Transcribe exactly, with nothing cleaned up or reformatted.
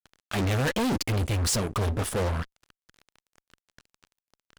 I never ate anything so good before.